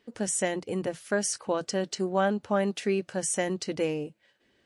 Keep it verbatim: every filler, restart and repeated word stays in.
percent in the first quarter to one point three percent today.